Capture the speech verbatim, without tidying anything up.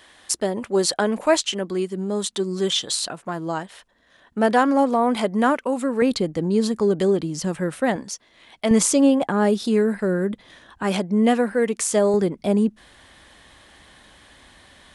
husband was unquestionably the most delicious of my life. Madame Lalande had not overrated the musical abilities of her friends, and the singing I here heard I had never heard excelled in any